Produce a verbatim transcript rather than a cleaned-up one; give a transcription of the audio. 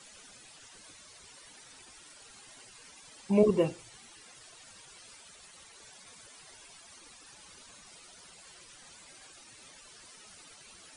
Muda.